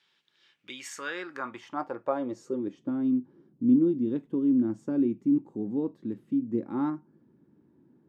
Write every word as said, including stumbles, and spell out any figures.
בישראל גם בשנת אלפיים עשרים ושתיים מינוי דירקטורים נעשה לעתים קרובות לפי דעה